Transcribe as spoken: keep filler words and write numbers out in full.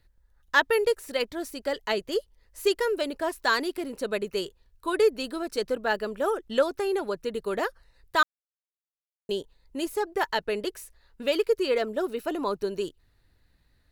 Appendix retrocaecal అయితే, సికమ్ వెనుక స్థానీకరించబడితే, కుడి దిగువ చతుర్భాగంలో లోతైన ఒత్తిడి కూడా తాత్కాలికంగా దానిని నిశ్శబ్ద అపెండిక్స్ వెలికితీయడంలో విఫలమవుతుంది.